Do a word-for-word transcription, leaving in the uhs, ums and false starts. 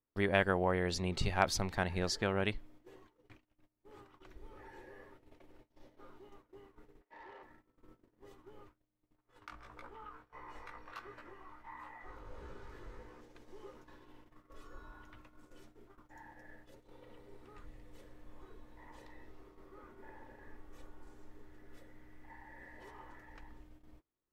You aggro warriors need to have some kind of heal skill ready.